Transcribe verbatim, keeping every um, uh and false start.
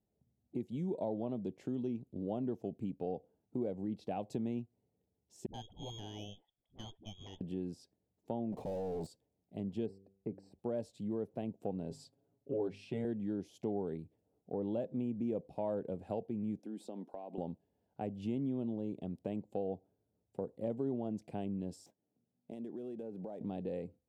If you are one of the truly wonderful people who have reached out to me, messages, phone calls, and just expressed your thankfulness or shared your story or let me be a part of helping you through some problem, I genuinely am thankful for everyone's kindness, and it really does brighten my day.